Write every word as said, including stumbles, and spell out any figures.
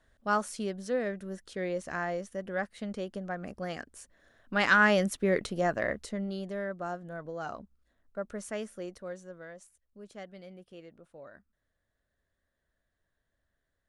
whilst he observed with curious eyes the direction taken by my glance, my eye and spirit together, turned neither above nor below, but precisely towards the verse which had been indicated before.